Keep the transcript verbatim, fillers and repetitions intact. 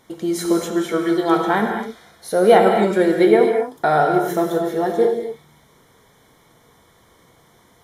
these clone troopers for a really long time. So yeah, I hope you enjoyed the video. Uh, leave a thumbs up if you like it.